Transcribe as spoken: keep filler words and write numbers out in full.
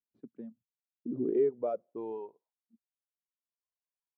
से प्रेम। देखो एक बात तो